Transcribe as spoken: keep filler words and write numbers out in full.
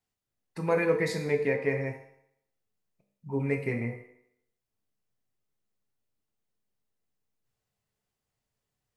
तुम्हारे लोकेशन में क्या क्या है घूमने के लिए?